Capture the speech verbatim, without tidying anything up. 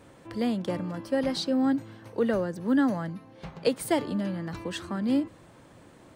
پلین گرماتیا لشیوان و لوازبونوان. اکثر ایناینا نخوشخانه